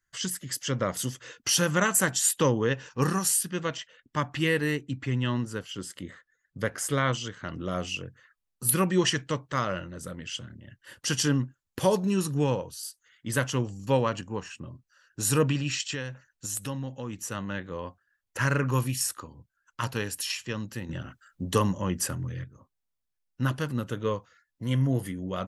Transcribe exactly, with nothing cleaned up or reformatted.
wszystkich sprzedawców, przewracać stoły, rozsypywać papiery i pieniądze wszystkich wekslarzy, handlarzy. Zrobiło się totalne zamieszanie. Przy czym podniósł głos i zaczął wołać głośno: zrobiliście z domu ojca mego targowisko, a to jest świątynia, dom ojca mojego. Na pewno tego nie mówił ładnie.